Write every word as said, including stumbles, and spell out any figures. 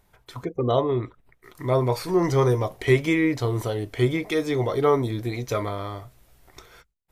좋겠다. 나는 나는 막 수능 전에 막 백 일 전사, 백 일 깨지고 막 이런 일들 있잖아.